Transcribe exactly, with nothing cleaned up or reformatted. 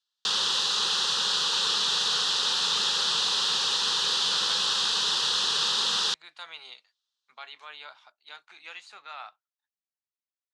ためにバリバリややくやる人が